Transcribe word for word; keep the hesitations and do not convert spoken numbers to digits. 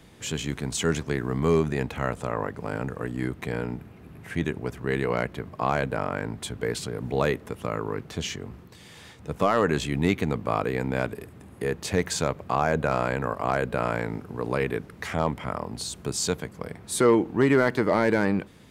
Says you can surgically remove the entire thyroid gland, or you can treat it with radioactive iodine to basically ablate the thyroid tissue. The thyroid is unique in the body in that it, it takes up iodine or iodine-related compounds specifically. So radioactive iodine